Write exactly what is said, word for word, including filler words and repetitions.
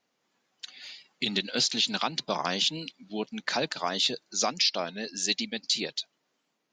In den östlichen Randbereichen wurden kalkreiche Sandsteine sedimentiert.